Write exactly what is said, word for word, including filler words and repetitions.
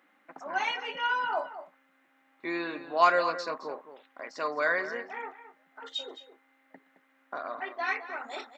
Away we go! Dude, water looks so cool. Alright, so where is it? Oh, shoot. Uh-oh. I died from it.